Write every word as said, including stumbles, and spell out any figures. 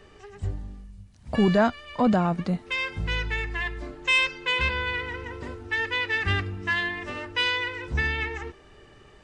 Kuda odavde?